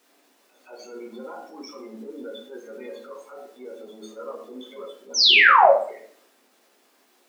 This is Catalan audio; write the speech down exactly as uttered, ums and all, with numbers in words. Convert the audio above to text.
Es realitzarà un sol intent després d'haver escalfat i es desmuntarà el temps que l'aspirant utilitzarà per fer.